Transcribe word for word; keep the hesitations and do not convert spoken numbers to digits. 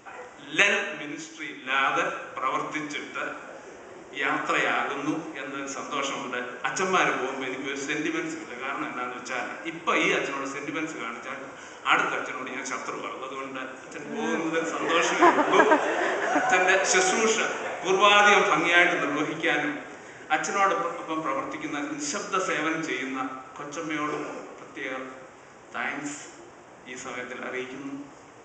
Len ministry ഇല്ലാതെ പ്രവർത്തിച്ചിട്ട് യാത്രയാകുന്നു എന്നൊരു സന്തോഷമുണ്ട്. അച്ഛന്മാർ പോകുമ്പോൾ എനിക്ക് ഒരു സെന്റിമെന്റ്സ് ഇല്ല. കാരണം എന്താണെന്ന് വെച്ചാൽ ഇപ്പൊ ഈ അച്ഛനോട് സെന്റിമെന്റ്സ് കാണിച്ചാൽ അടുത്ത അച്ഛനോട് ഞാൻ ശത്രുവാകും. അതുകൊണ്ട് അച്ഛൻ പോകുന്നതിൽ സന്തോഷമേ ഉള്ളൂ. അച്ഛൻ്റെ ശുശ്രൂഷ പൂർവാധികം ഭംഗിയായിട്ട് നിർവഹിക്കാനും അച്ഛനോടൊപ്പം പ്രവർത്തിക്കുന്ന നിശബ്ദ സേവനം ചെയ്യുന്ന കൊച്ചമ്മയോടും പ്രത്യേക താങ്ക്സ് ഈ സമയത്തിൽ അറിയിക്കുന്നു.